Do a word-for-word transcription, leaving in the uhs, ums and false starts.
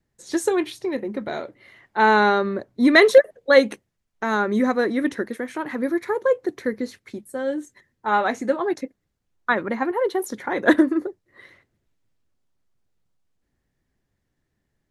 It's just so interesting to think about. Um, you mentioned like um you have a you have a Turkish restaurant. Have you ever tried like the Turkish pizzas? Um, I see them on my TikTok, but I haven't had a chance to try them.